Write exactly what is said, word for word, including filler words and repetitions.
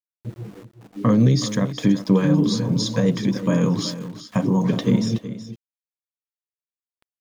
Only strap-toothed whales and spade-toothed whales have longer teeth.